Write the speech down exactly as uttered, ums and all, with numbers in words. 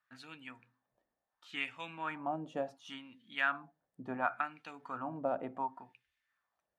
Amazonio, kie homoj manĝas ĝin jam de la antaŭkolomba epoko.